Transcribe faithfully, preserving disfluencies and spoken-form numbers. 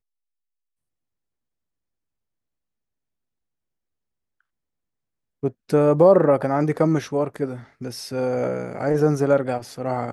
كنت بره، كان عندي كام مشوار كده، بس آه، عايز انزل ارجع الصراحة.